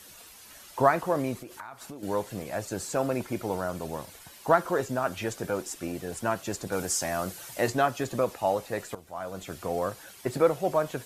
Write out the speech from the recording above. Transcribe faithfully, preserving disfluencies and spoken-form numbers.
Grindcore means the absolute world to me, as does so many people around the world. Grindcore is not just about speed, it's not just about a sound, and it's not just about politics or violence or gore. It's about a whole bunch of